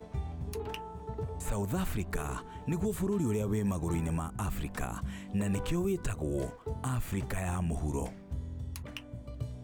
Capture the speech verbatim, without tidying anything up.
South Africa nĩguo bũrũri ũrĩa wĩ magũrũ-inĩ ma Africa na nĩkĩo wĩtagwo Africa ya mũhuro.